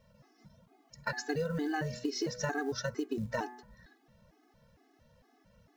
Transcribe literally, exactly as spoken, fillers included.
Exteriorment l'edifici està arrebossat i pintat.